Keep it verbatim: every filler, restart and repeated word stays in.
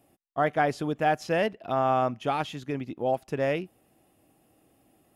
All right, guys. So with that said, um, Josh is going to be off today.